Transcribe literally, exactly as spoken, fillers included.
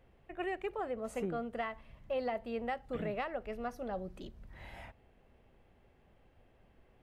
Recorrido, ¿qué podemos sí. encontrar en la tienda Tu Regalo, que es más una boutique?